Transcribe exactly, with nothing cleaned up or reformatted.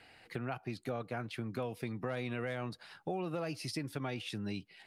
can wrap his gargantuan golfing brain around all of the latest information, the